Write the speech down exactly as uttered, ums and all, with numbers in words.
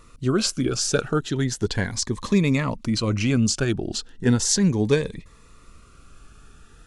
Eurystheus set Hercules the task of cleaning out these Augean stables in a single day.